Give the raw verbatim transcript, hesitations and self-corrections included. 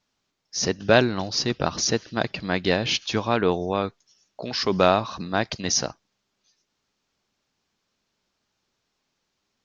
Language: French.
Cette balle lancée par Set Mac Magash tua le roi Conchobar Mac Nessa.